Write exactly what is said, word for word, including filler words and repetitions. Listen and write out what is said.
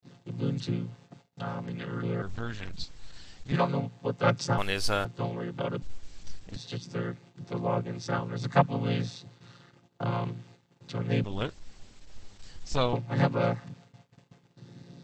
Ubuntu um, in earlier versions. You don't know what that sound is, uh, don't worry about it. It's just their, the login sound. There's a couple of ways um, to enable it. So I have a